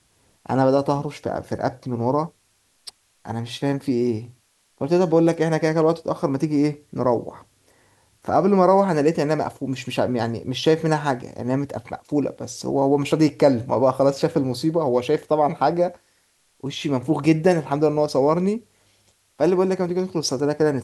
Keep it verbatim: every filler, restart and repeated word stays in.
انا بدات اهرش في في رقبتي من ورا. انا مش فاهم في ايه. قلت له بقول لك احنا كده كده الوقت اتاخر، ما تيجي ايه نروح. فقبل ما اروح انا لقيت انها مقفول، مش مش يعني مش شايف منها حاجه، انها متقف مقفوله. بس هو هو مش راضي يتكلم، هو بقى خلاص شاف المصيبه، هو شايف طبعا حاجه. وشي منفوخ جدا، الحمد لله ان هو صورني. فقال لي بقول لك لما تيجي ندخل الصيدليه كده